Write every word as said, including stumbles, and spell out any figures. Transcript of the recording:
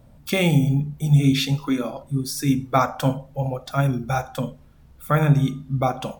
Cane in Haitian Creole, you say baton. One more time, baton. Finally, baton.